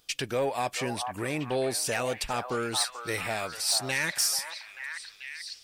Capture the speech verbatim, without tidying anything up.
to-go options, grain bowls, salad toppers. They have snacks.